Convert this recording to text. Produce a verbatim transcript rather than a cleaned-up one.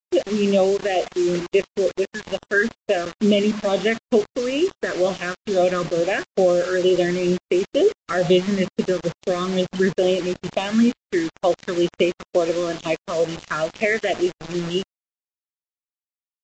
We know that this, will, this is the first of many projects, hopefully, that we'll have throughout Alberta for early learning spaces. Our vision is to build a strong, resilient Métis families through culturally safe, affordable, and high-quality childcare that is unique